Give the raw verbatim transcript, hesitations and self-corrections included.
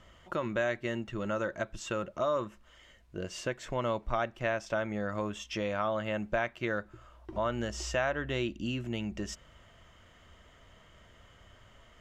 Welcome back into another episode of the six ten podcast. I'm your host, Jay Hollihan, back here on this Saturday evening.